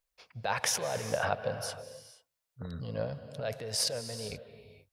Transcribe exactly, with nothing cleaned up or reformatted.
backsliding that happens. Mm. You know, like there's so many